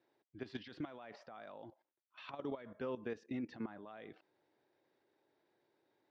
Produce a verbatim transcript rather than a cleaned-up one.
This is just my lifestyle. How do I build this into my life?